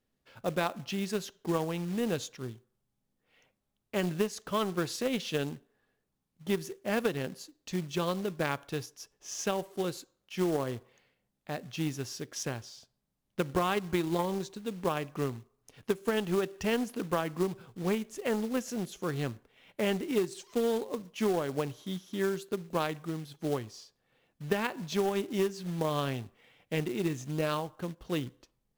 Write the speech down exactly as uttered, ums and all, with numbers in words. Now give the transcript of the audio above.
about Jesus' growing ministry. And this conversation gives evidence to John the Baptist's selfless joy at Jesus' success. The bride belongs to the bridegroom. The friend who attends the bridegroom waits and listens for him and is full of joy when he hears the bridegroom's voice. That joy is mine, and it is now complete.